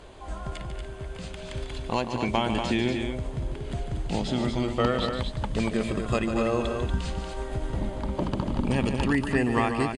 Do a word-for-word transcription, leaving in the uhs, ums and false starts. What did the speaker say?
I like to combine the two. A little super glue first, then we go for the putty weld. We have a three fin rocket.